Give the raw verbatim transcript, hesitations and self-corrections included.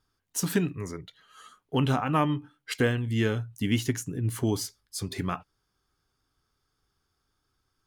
zu finden sind. Unter anderem stellen wir die wichtigsten Infos zum Thema